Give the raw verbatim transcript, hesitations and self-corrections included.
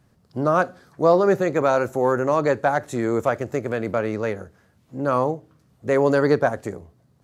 Not, well, let me think about it, Ford, and I'll get back to you if I can think of anybody later. No, they will never get back to you.